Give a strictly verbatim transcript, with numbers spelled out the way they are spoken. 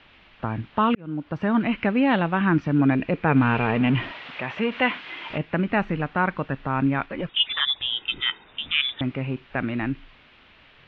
paljon, mutta se on ehkä vielä vähän semmoinen epämääräinen käsite, että mitä sillä tarkoitetaan ja, ja sen kehittäminen.